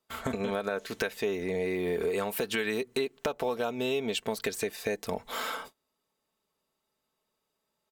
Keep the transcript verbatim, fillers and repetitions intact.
Voilà, tout à fait. Et, et en fait, je l'ai pas programmée, mais je pense qu'elle s'est faite en